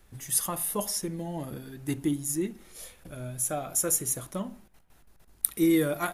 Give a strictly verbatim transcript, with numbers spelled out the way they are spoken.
tu seras forcément euh, dépaysé, euh, ça, ça c'est certain. Et euh,